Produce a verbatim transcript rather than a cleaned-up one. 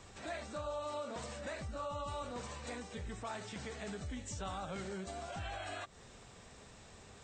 McDonald's, McDonald's, Kentucky Fried Chicken en de Pizza Hut.